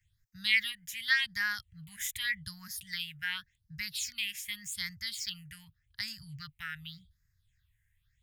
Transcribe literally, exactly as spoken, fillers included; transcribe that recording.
ꯃꯦꯔꯨꯠ ꯖꯤꯂꯥꯗ booster dose ꯂꯩꯕ vaccination ꯁꯦꯟꯇꯔꯁꯤꯡꯗꯨ ꯑꯩ ꯎꯕ ꯄꯥꯝꯃꯤ꯫